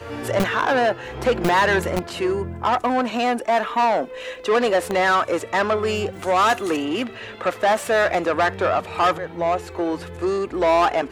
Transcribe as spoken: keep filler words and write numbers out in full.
and how to take matters into our own hands at home. Joining us now is Emily Broadleib, professor and director of Harvard Law School's Food Law and